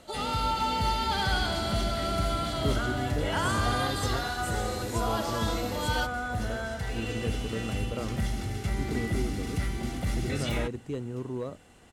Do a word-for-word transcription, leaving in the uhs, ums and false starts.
dur വീടിൻ്റെ അടുത്തുള്ള നൈബറാണ് ഈ ക്രിയേറ്റ് ചെയ്യുന്നത്. ഇതിന് നാലായിരത്തി അഞ്ഞൂറ് രൂപ